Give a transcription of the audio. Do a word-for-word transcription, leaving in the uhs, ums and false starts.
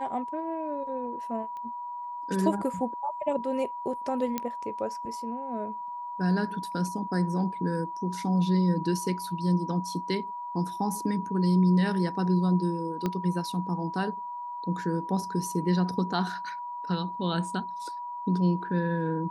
un peu... Enfin, je trouve Là, qu'il faut pas leur donner autant de liberté parce que sinon... euh, bah là, de toute façon, par exemple, euh, pour changer de sexe ou bien d'identité, en France, même pour les mineurs, il n'y a pas besoin de d'autorisation parentale. Donc, je pense que c'est déjà trop tard par rapport à ça. Donc, euh,